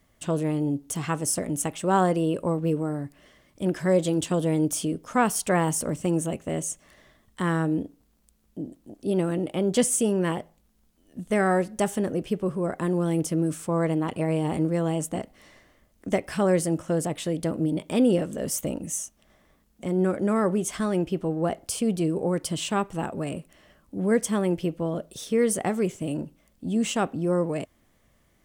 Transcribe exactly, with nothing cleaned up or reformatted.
children to have a certain sexuality, or we were encouraging children to cross-dress or things like this. Um, you know, and, and just seeing that there are definitely people who are unwilling to move forward in that area and realize that that colors and clothes actually don't mean any of those things. And nor, nor are we telling people what to do or to shop that way. We're telling people, here's everything. You shop your way.